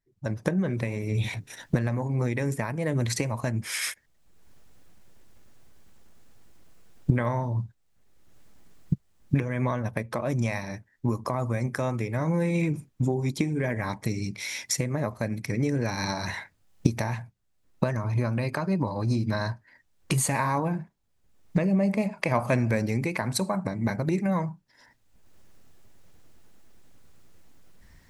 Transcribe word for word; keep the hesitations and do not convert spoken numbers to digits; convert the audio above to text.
Mình tính mình thì mình là một người đơn giản cho nên mình xem hoạt hình. No, Doraemon là phải có ở nhà vừa coi vừa ăn cơm thì nó mới vui, chứ ra rạp thì xem mấy hoạt hình kiểu như là gì ta, bữa nội gần đây có cái bộ gì mà Inside Out á, mấy cái mấy cái cái hoạt hình về những cái cảm xúc á, bạn bạn có biết nó không?